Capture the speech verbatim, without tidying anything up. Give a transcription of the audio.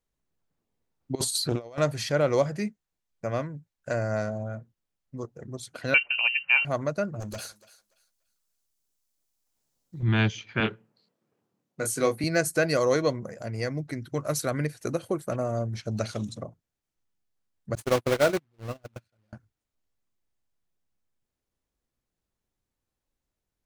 بص، لو انا في الشارع لوحدي، تمام. آه بص، خلينا عامة هتدخل. ماشي حلو. بس لو في ناس تانية قريبة م- يعني هي ممكن تكون أسرع مني في التدخل، فأنا مش هتدخل بصراحة. بس لو في الغالب أنا هتدخل.